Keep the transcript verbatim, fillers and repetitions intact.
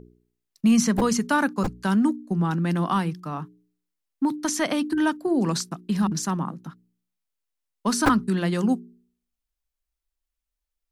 niin se voisi tarkoittaa nukkumaan menoaikaa, mutta se ei kyllä kuulosta ihan samalta. Osaan kyllä jo lukea.